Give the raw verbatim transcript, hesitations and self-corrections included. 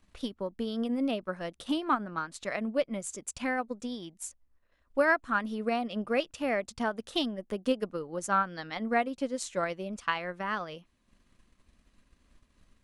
people being in the neighborhood came on the monster and witnessed its terrible deeds. Whereupon he ran in great terror to tell the king that the Gigaboo was on them and ready to destroy the entire valley.